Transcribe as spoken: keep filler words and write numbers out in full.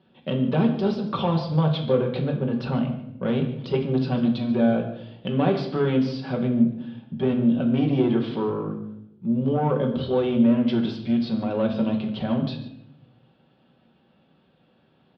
And that doesn't cost much but a commitment of time, right? Taking the time to do that. In my experience, having been a mediator for more employee-manager disputes in my life than I can count,